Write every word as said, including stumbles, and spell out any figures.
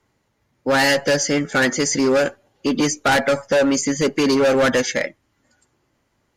Via the Saint Francis River, it is part of the Mississippi River watershed.